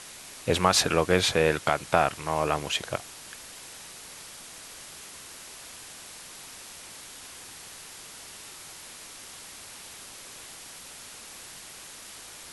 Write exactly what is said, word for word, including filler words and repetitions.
Es más lo que es el cantar, no la música.